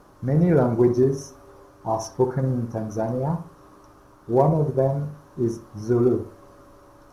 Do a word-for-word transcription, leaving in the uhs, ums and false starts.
Many languages are spoken in Tanzania; one of them is Zulu.